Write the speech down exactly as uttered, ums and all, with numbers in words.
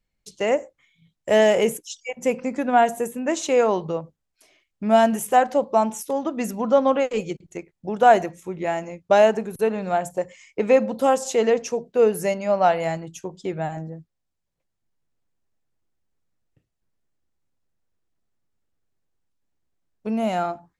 İşte e, Eskişehir Teknik Üniversitesi'nde şey oldu. Mühendisler toplantısı oldu. Biz buradan oraya gittik. Buradaydık full yani. Bayağı da güzel üniversite. E, ve bu tarz şeylere çok da özeniyorlar yani. Çok iyi bence. Bu ne ya?